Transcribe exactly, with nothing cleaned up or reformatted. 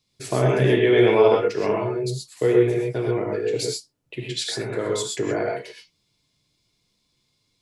Find that you're doing a lot of drawings before you make them, or they just you just kind of go direct.